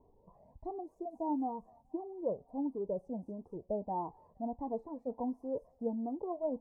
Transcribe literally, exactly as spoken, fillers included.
他们现在呢拥有充足的现金储备的，那么他的上市公司也能够为